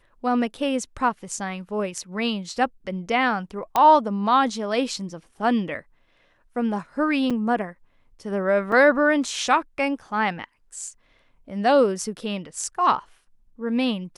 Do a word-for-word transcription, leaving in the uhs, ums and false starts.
while McKay's prophesying voice ranged up and down through all the modulations of thunder, from the hurrying mutter to the reverberant shock and climax, and those who came to scoff remained